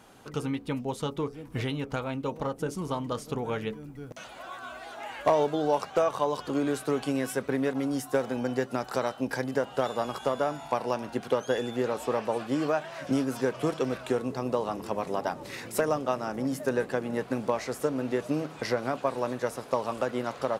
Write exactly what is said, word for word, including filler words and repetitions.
Қызметтен босату және тағайындау процесін заңдастыру қажет. Ал бұл уақытта халықтық үйлестіру кеңесі премьер-министрдің міндетін атқаратын кандидаттарды анықтады. Парламент депутаты Эльвира Сурабалдиева негізгі төрт үміткердің таңдалғанын хабарлады. Сайланғаны министрлер кабинетінің басшысы міндетін жаңа парламент жасақталғанға дейін атқарады.